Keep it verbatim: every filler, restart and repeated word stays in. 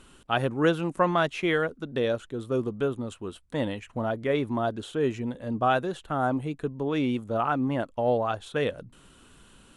I had risen from my chair at the desk as though the business was finished when I gave my decision, and by this time he could believe that I meant all I said.